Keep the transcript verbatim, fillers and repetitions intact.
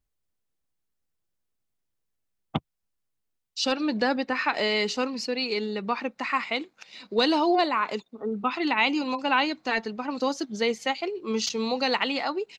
شرم ده بتاعها آه، شرم سوري البحر بتاعها حلو، ولا هو الع... البحر العالي والموجة العالية بتاعت البحر المتوسط زي الساحل، مش الموجة العالية قوي،